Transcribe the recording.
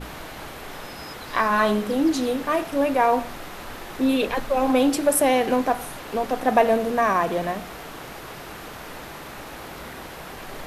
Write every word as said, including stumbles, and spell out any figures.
Ah, entendi. Ai, que legal. E atualmente você não tá, não tá trabalhando na área, né?